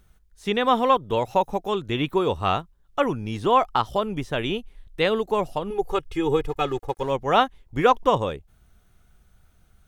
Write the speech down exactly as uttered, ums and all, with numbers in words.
Cinema হলত দৰ্শকসকল দেৰিকৈ অহা আৰু নিজৰ আসন বিচাৰি তেওঁলোকৰ সন্মুখত থিয় হৈ থকা লোকসকলৰ পৰা বিৰক্ত হয়।